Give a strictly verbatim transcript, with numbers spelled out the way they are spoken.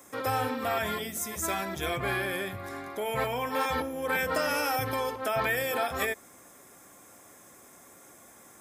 Tannaisi Sangiave, corona pure ta cotta vera e